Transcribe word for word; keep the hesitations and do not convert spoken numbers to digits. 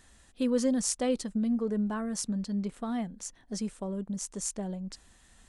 He was in a state of mingled embarrassment and defiance as he followed Mister Stellington.